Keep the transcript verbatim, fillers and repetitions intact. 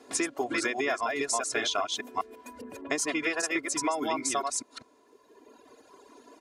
Est-il pour vous aider à remplir certaines tâches? Inscrivez respectivement aux lignes cent